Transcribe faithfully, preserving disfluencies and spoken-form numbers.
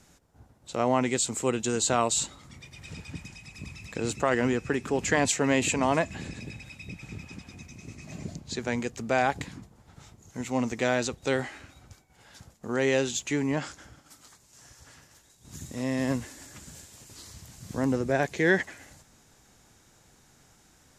So I wanted to get some footage of this house because it's probably going to be a pretty cool transformation on it. See if I can get the back. There's one of the guys up there, Reyes Junior And run to the back here.